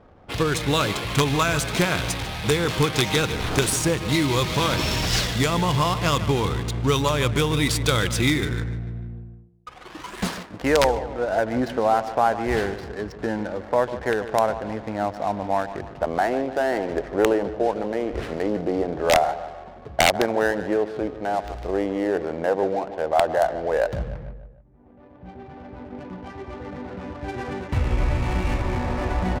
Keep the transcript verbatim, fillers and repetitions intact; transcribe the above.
First light to last cast, they're put together to set you apart. Yamaha Outboards. Reliability starts here. Gill that I've used for the last five years has been a far superior product than anything else on the market. The main thing that's really important to me is me being dry. I've been wearing Gill suits now for three years and never once have I gotten wet.